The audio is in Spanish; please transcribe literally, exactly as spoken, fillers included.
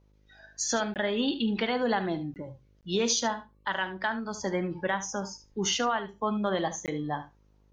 Sonreí incrédulamente, y ella, arrancándose de mis brazos, huyó al fondo de la celda.